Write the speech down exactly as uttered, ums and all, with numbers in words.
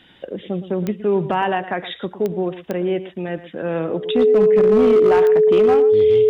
sem se v bistvu bala, kakš, kako bo sprejet med uh, občinstvom, ker ni lahka tema